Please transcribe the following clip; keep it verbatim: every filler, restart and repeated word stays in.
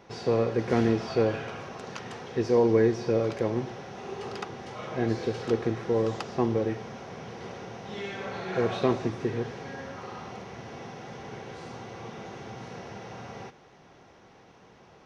So the gun is uh, is always uh, going, and it's just looking for somebody or something to hit.